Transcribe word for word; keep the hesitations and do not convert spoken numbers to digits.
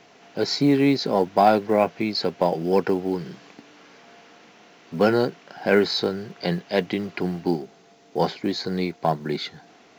a series of biographies about Walter Woon, Bernard Harrison and Edwin Thumboo was recently published